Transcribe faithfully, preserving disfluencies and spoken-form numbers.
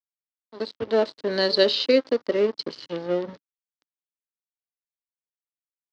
Государственная защита, третий сезон.